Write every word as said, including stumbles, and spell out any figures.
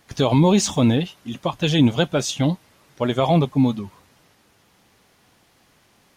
Acteur Maurice Ronet, il partageait une vraie passion pour les varans de Komodo.